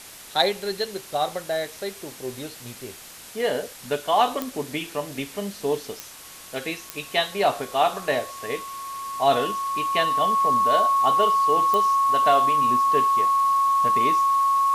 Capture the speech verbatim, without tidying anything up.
hydrogen with carbon dioxide to produce methane. Here, the carbon could be from different sources. That is, it can be of a carbon dioxide, or else it can come from the other sources that have been listed here. That is,